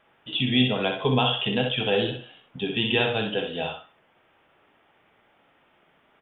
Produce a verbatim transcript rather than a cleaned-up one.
Situé dans la comarque naturelle de Vega-Valdavia.